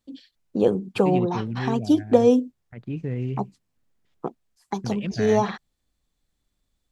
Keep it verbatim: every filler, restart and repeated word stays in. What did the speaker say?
Dự Cái trù dự là trù đi hai chiếc là đi. hai chiếc đi. À, à, Trăm Rẻ chia mà.